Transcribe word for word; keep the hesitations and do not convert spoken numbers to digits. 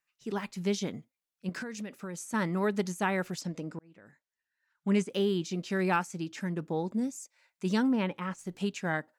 He lacked vision, encouragement for his son, nor the desire for something greater. When his age and curiosity turned to boldness, the young man asked the patriarch,